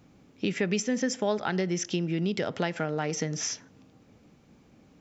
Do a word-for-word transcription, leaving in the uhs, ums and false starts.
if your businesses fall under this scheme you need to apply for a licence